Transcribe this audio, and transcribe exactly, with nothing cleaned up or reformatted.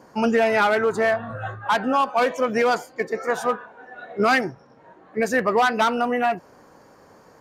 મંદિર અહીંયા આવેલું છે। આજનો પવિત્ર દિવસ કે ચૈત્ર સુદ નોમ અને શ્રી ભગવાન રામનવમીના